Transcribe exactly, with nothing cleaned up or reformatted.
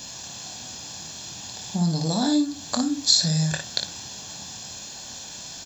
онлайн концерт